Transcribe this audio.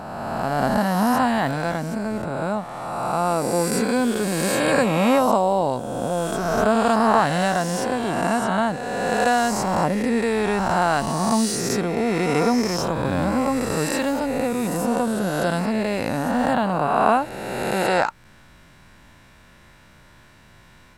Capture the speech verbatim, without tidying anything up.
아, 아닌가라는 생각이 들어요. 아, 뭐 지금 좀 시간이에요. 어, 좀 불안불안한 거 아니냐라는 시각이 있긴 하지만 일단 지금 다른 팀들은 다 정성시 치르고 우리 네 경기를 치렀거든요. 한 경기 덜 치른 상태로 이승우 선수 모자란 상대, 상대라는 거가 이제